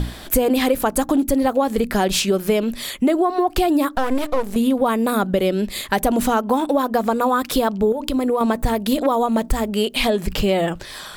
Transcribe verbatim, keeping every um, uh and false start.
Teni hari fata kunyitanira gwa thirikari ciothe niguo Mukenya one uthii wa na mbere ata mubango wa gavana wa Kiambu Kimani Wamatangi wa Wamatangi Healthcare.